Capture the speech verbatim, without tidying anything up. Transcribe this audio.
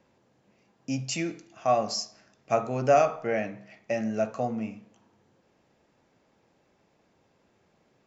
Etude House Pagoda Brand and Lancome